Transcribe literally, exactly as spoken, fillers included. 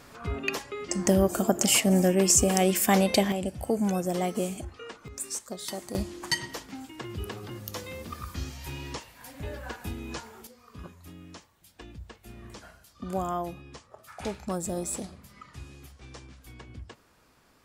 তো দেখো কত সুন্দর হয়েছে, আর এই পানিটা খাইলে খুব মজা লাগে ফুচকার সাথে। ওয়াও, খুব মজা হয়েছে।